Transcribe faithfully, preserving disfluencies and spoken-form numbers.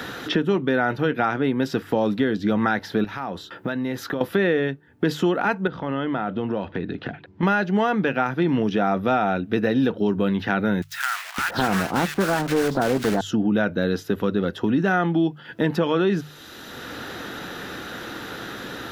چطور برندهای قهوه‌ای مثل فالگرز یا مکسول هاوس و نسکافه به سرعت به خانه‌های مردم راه پیدا کرد. مجموعاً به قهوه موج اول به دلیل قربانی کردن طعم و عطر قهوه برای به سهولت در استفاده و تولید انبوه، انتقادهای